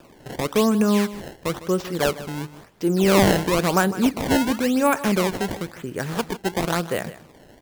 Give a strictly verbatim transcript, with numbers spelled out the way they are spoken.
Ogono, Osposi Rauki, Demure, and Roman, East, and the Demure, and also Foxy. I have to put that out there.